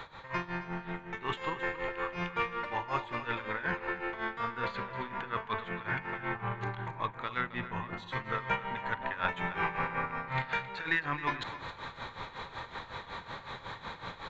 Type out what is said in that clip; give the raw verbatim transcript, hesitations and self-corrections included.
दोस्तों बहुत सुंदर लग रहा है, अंदर से पूरी तरह पक चुका है और कलर भी बहुत सुंदर निखर के आ चुका है। चलिए हम लोग